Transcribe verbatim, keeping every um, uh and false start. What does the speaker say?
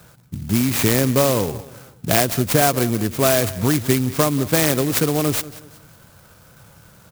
DeChambeau. That's what's happening with your flash briefing from the fan. To listen to one of